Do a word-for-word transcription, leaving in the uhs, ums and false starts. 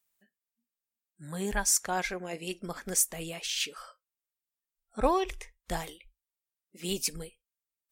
Мы расскажем о ведьмах настоящих. Роальд Даль. Ведьмы.